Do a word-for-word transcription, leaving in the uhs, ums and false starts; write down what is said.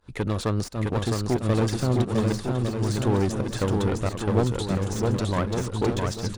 He could not understand what his schoolfellows found in his stories that told her about her wonderland, wonderlight of Coitus,